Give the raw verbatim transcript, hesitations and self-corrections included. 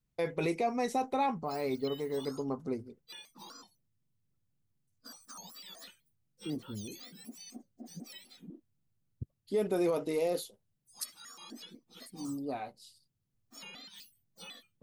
Explícame esa trampa, eh. Yo lo que quiero que tú me expliques. Ujú. ¿Quién te dijo a ti eso? Ya.